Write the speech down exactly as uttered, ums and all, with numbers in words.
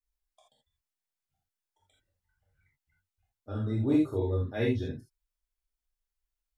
Only we call them agents.